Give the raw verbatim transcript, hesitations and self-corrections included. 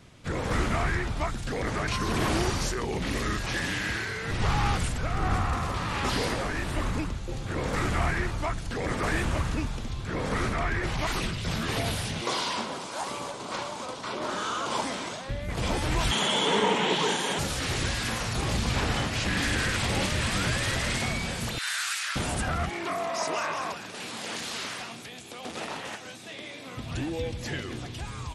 Duel two.